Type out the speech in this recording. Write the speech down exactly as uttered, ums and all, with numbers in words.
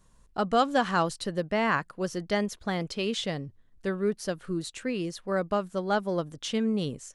Above the house to the back was a dense plantation, the roots of whose trees were above the level of the chimneys.